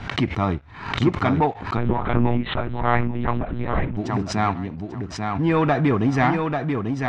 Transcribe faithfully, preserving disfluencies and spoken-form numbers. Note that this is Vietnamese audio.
kịp thời, giúp cán bộ hoàn thành nhiệm vụ được giao. Nhiều đại biểu đánh giá, nhiều đại biểu đánh giá